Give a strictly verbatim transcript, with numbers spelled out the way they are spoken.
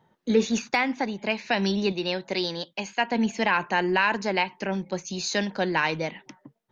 L'esistenza di tre famiglie di neutrini è stata misurata al Large Electron Position Collider.